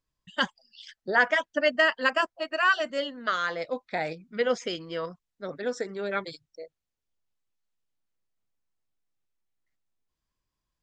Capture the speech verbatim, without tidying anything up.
La, cattedra- la cattedrale del male, ok, me lo segno. No, me lo segno veramente.